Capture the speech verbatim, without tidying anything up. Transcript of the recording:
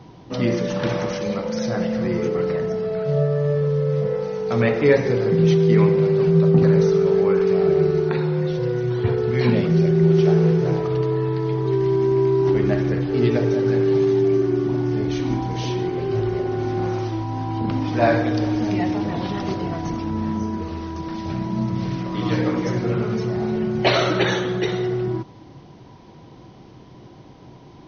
Jézus Krisztusunknak szent vérbe kezdve, amely értetek is kiontatott a keresztül oltárán, bűneitek bocsánatára, hogy nektek életetek és üdvösségetek, és lelketek